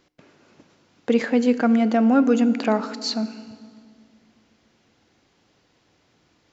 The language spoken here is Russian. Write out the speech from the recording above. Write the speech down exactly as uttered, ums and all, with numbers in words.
приходи ко мне домой будем трахаться